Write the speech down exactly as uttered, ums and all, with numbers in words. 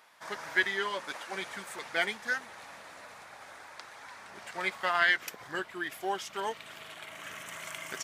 Quick video of the twenty-two foot Bennington, the twenty-five Mercury four stroke.